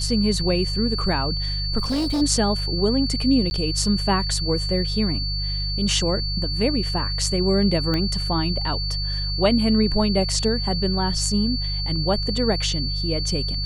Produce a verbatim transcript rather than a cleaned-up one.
waltzing his way through the crowd, proclaimed himself willing to communicate some facts worth their hearing. In short, the very facts they were endeavoring to find out: when Henry Poindexter had been last seen, and what the direction he had taken.